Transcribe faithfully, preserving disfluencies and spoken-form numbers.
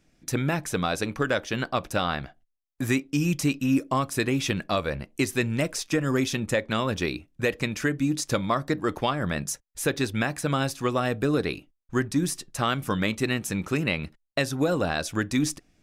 to maximizing production uptime. The E to E oxidation oven is the next generation technology that contributes to market requirements such as maximized reliability, reduced time for maintenance and cleaning, as well as reduced